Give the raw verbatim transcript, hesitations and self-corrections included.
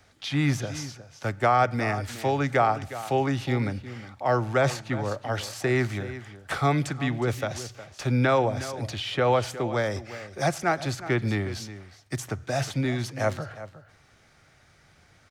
Jesus, the God-man, fully God, fully human, our rescuer, our Savior, come to be with us, to know us, and to show us the way. That's not just good news. It's the best news ever.